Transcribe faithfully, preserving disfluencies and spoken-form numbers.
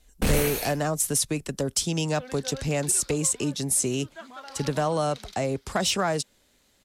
They announced this week that they're teaming up with Japan's space agency to develop a pressurized